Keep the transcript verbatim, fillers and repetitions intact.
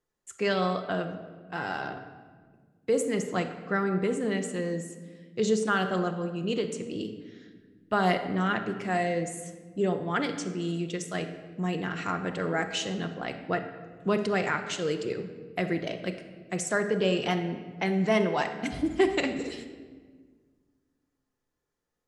skill of uh, business, like growing businesses, is just not at the level you need it to be. But not because you don't want it to be, you just like might not have a direction of like, what, what do I actually do every day? Like I start the day and, and then what?